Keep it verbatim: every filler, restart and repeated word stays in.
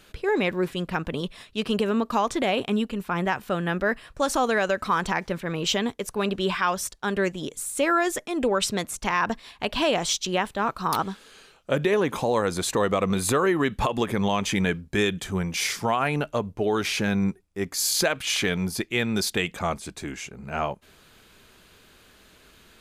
Pyramid Roofing Company. You can give them a call today and you can find that phone number plus all their other contact information. It's going to be housed under the Sarah's Endorsements tab at K S G F dot com. A Daily Caller has a story about a Missouri Republican launching a bid to enshrine abortion exceptions in the state constitution. Now,